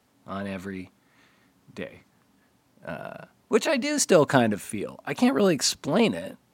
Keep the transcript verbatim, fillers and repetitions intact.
on every day, uh, which I do still kind of feel. I can't really explain it.